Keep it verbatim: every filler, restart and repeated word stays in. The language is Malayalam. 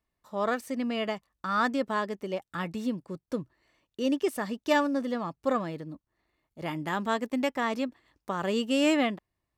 ഹൊറർ സിനിമയുടെ ആദ്യ ഭാഗത്തിലെ അടിയും കുത്തും എനിക്ക് സഹിക്കാവുന്നതിലും അപ്പുറമായിരുന്നു; രണ്ടാം ഭാഗത്തിൻറെ കാര്യം പറയുകയേ വേണ്ട.